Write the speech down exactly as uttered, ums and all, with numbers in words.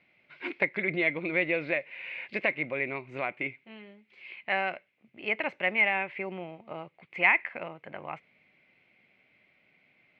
tak ľudne, ako on vedel, že, že takí boli, no, zlatí. Mm. Uh, je teraz premiéra filmu uh, Kuciak, uh, teda vlastne